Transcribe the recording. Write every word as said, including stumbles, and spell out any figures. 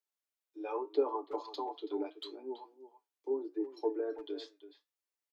La hauteur importante de la tour pose des problèmes de